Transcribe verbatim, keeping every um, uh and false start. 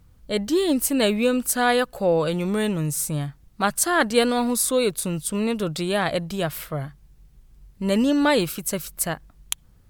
Ɛdeɛn nti na wiem taa yɛ kɔɔ anwummere nonsia. M'ataadeɛ no ahosuo yɛ tuntum ne dodoe a ɛde afra. N'anim ayɛ fitafita.